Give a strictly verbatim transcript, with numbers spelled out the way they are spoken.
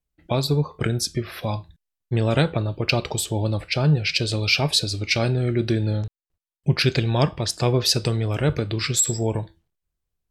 базових принципів Фа. Міларепа на початку свого навчання ще залишався звичайною людиною. Учитель Марпа ставився до Міларепи дуже суворо.